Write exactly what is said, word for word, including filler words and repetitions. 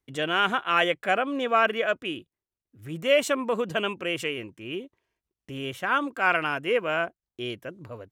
जनाः आयकरं निवार्य अपि विदेशं बहु धनं प्रेषयन्ति, तेषां कारणादेव एतत् भवति।